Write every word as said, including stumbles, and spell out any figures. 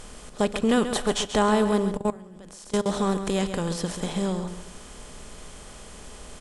like notes which die when born but still haunt the echoes of the hill.